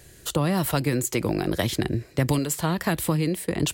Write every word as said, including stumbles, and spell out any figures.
Steuervergünstigungen rechnen. Der Bundestag hat vorhin für